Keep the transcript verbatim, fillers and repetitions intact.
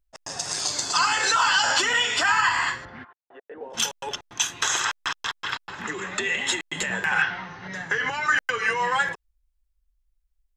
I'm not a kitty cat! You a dead kitty cat. Hey, Mario, you alright?